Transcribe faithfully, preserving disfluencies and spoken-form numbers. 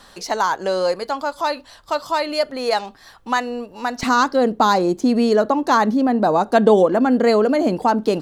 ฉลาดเลยไม่ต้องค่อยๆค่อยๆเรียบเรียงมันมันช้าเกินไปทีวีเราต้องการที่มันแบบว่ากระโดดแล้วมันเร็วแล้วมันเห็นความเก่ง